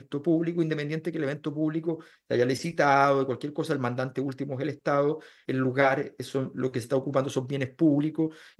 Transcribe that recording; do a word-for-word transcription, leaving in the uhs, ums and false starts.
público, independiente que el evento público se haya licitado, de cualquier cosa, el mandante último es el Estado, el lugar, eso, lo que se está ocupando son bienes públicos,